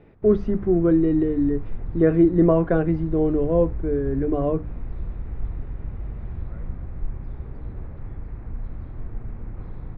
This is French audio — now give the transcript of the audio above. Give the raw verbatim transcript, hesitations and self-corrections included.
Aussi pour les, les, les, les, les Marocains résidant en Europe, euh, le Maroc.